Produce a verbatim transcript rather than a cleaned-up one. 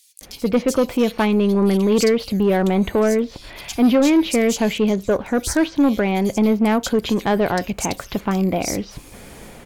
the difficulty of finding women leaders to be our mentors, and Joanne shares how she has built her personal brand and is now coaching other architects to find theirs.